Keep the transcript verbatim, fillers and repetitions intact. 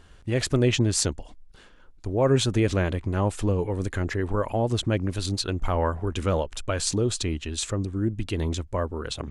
The explanation is simple. The waters of the Atlantic now flow over the country where all this magnificence and power were developed by slow stages from the rude beginnings of barbarism.